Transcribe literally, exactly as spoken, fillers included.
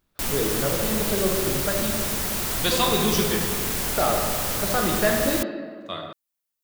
Nadawanie do tego taki... Wesoły, duży typ. Tak. Czasami tępy. Tak.